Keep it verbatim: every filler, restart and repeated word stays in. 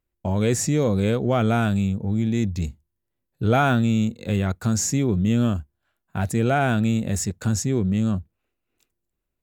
ọ̀rẹ́ sí ọ̀rẹ́ wà láàrin orílẹ̀-èdè, láàrin ẹ̀yà kan sí òmíràn, àti láàrin ẹ̀sìn kan sí òmíràn.